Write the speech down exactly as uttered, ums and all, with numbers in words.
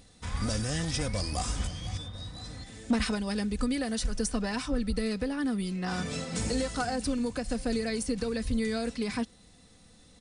منال جاب الله. مرحبا واهلا بكم الى نشرة الصباح، والبداية بالعناوين. لقاءات مكثفة لرئيس الدولة في نيويورك لحشد